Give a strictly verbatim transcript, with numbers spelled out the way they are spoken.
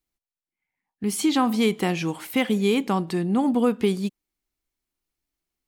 Le six janvier est un jour férié dans de nombreux pays.